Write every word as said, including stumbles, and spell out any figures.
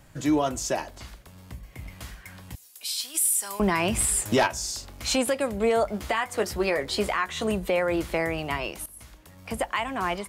do on set? She's so nice. Yes. She's like a real, that's what's weird. She's actually very, very nice. Because I don't know, I just